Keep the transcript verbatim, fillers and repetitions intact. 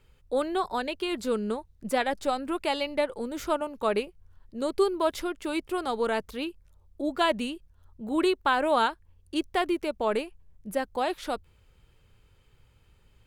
অন্য অনেকের জন্য, যারা চন্দ্র ক্যালেন্ডার অনুসরণ করে, নতুন বছর চৈত্র নবরাত্রি, উগাদি, গুড়ি পাড়ওয়া ইত্যাদিতে পড়ে, যা কয়েক সপ্তাহ পরে।